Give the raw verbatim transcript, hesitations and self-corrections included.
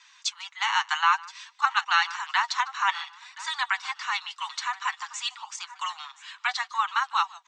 ชีวิตและอัตลักษณ์ความหลากหลายทางด้านชาติพันธุ์ซึ่งในประเทศไทยมีกลุ่มชาติพันธุ์ทั้งสิ้นหกสิบกลุ่มประชากรมากกว่า หก